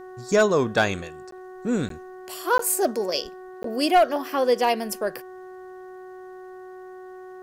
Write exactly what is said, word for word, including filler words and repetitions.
Yellow diamond. Hmm. Possibly. We don't know how the diamonds were